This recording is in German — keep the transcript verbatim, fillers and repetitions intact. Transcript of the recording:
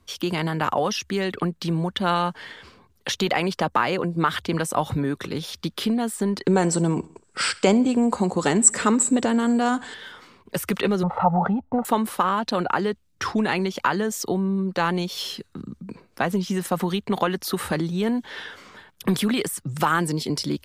gegeneinander ausspielt und die Mutter steht eigentlich dabei und macht dem das auch möglich. Die Kinder sind immer in so einem ständigen Konkurrenzkampf miteinander. Es gibt immer so Favoriten vom Vater und alle tun eigentlich alles, um da nicht, weiß ich nicht, diese Favoritenrolle zu verlieren. Und Julie ist wahnsinnig intelligent.